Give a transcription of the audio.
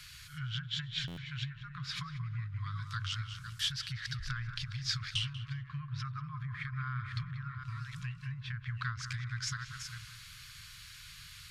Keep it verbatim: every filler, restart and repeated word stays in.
życzyć nie tylko w swoim imieniu, ale także wszystkich tutaj kibiców, żeby klub zadomowił się na długie lata w tej elicie piłkarskiej w Ekstraklasie.